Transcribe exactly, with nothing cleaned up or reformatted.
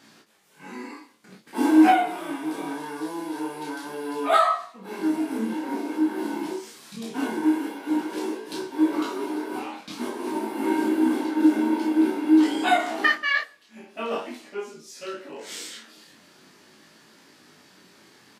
I like it because it's circles.